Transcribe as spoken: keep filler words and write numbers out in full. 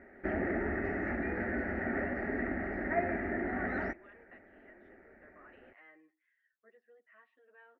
One that can shift with their body, and we're just really passionate about